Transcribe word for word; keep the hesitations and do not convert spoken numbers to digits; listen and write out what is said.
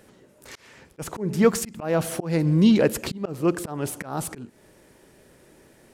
Das Kohlendioxid war ja vorher nie als klimawirksames Gas